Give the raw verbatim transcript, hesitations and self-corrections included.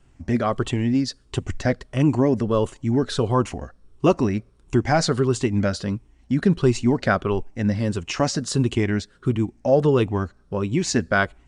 Big opportunities to protect and grow the wealth you work so hard for. Luckily, through passive real estate investing, you can place your capital in the hands of trusted syndicators who do all the legwork while you sit back